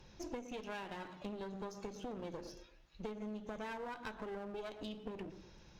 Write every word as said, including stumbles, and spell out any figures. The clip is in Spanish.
Especie rara en los bosques húmedos, desde Nicaragua a Colombia y Perú.